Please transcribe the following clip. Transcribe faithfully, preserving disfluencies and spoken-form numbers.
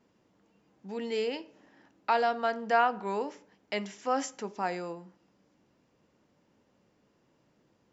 Boon Lay Allamanda Grove and First Toa Payoh